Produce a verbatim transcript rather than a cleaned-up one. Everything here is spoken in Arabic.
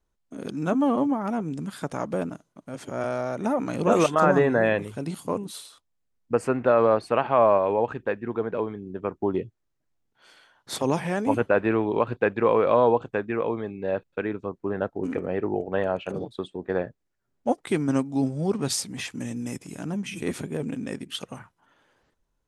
انما هم عالم دماغها تعبانه، فلا ما يلا يروحش ما علينا طبعا يعني. الخليج خالص. بس انت الصراحه هو واخد تقديره جامد قوي من ليفربول يعني. صلاح يعني. واخد تقديره واخد تقديره قوي، اه واخد تقديره قوي من فريق ليفربول هناك والجماهير واغنيه عشان مخصوص وكده يعني. ممكن من الجمهور بس مش من النادي، انا مش شايفها جايه من النادي بصراحه.